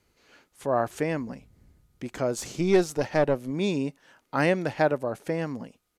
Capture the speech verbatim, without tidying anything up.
for our family, because he is the head of me. I am the head of our family.